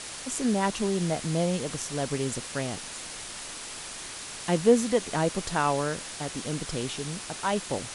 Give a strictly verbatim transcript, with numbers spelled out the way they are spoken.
also naturally met many of the celebrities of France. I visited the Eiffel Tower at the invitation of Eiffel,